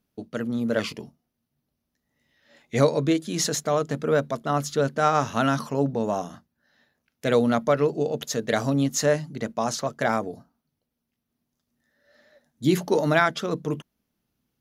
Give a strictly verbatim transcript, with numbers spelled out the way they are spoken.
první vraždu. Jeho obětí se stala teprve patnáctiletá Hana Chloubová, kterou napadl u obce Drahonice, kde pásla krávu. Dívku omráčil prudký